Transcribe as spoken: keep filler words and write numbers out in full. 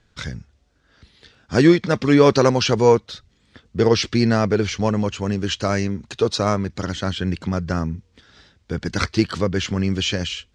כן. היו התנפלויות על המושבות בראש פינה ב-אלף שמונה מאות שמונים ושתיים, כתוצאה מפרשה של נקמת דם, בפתח תקווה ב-שמונים ושש.